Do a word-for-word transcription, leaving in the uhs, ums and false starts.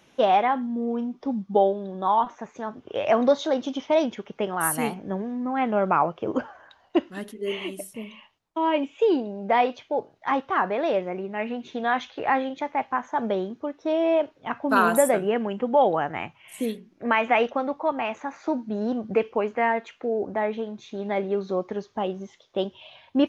era muito bom. Nossa, assim, ó, é um doce de leite diferente o que tem lá, sim, né? Não, não é normal aquilo. Ai, que delícia. Ai, sim, daí, tipo, aí tá, beleza, ali na Argentina acho que a gente até passa bem, porque a comida Passa. dali é muito boa, né? Sim. Mas aí quando começa a subir, depois da, tipo, da Argentina ali, os outros países que tem, me